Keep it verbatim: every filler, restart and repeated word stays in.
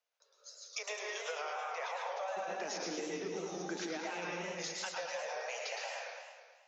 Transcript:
Innenüberragend der Hauptwall, das Gelände um ungefähr einen bis anderthalb Meter.